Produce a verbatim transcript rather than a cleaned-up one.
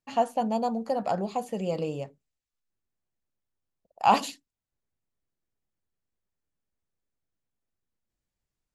حاسة ان انا ممكن ابقى لوحة سريالية. عارف.